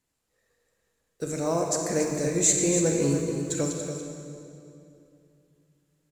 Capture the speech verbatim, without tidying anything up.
De wrâld kringt de húskeamer yn troch